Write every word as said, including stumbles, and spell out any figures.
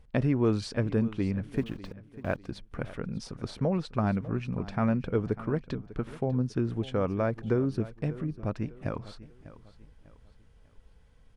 Etty was evidently in a fidget at this preference of the smallest line of original talent over the corrective performances which are like those of everybody else.